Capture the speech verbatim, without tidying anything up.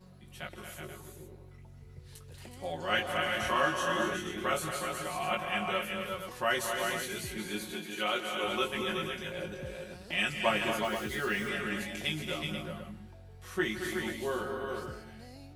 Chapter four. All right, I charge you in the presence of God and of Christ Jesus, who is to judge the living and the dead, and by his appearing in his kingdom, preach the word.